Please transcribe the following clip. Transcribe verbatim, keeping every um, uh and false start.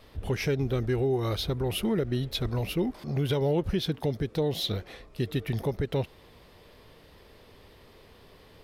prochaine d'un bureau à Sablanceau, l'abbaye de Sablanceau. Nous avons repris cette compétence qui était une compétence